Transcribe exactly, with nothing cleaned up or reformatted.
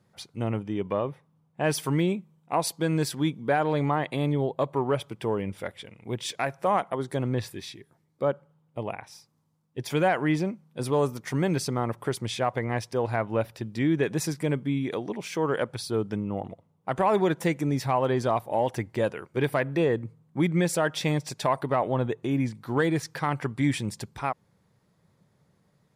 none of the above. As for me, I'll spend this week battling my annual upper respiratory infection, which I thought I was going to miss this year. But alas. It's for that reason, as well as the tremendous amount of Christmas shopping I still have left to do, that this is going to be a little shorter episode than normal. I probably would have taken these holidays off altogether, but if I did, we'd miss our chance to talk about one of the eighties greatest contributions to pop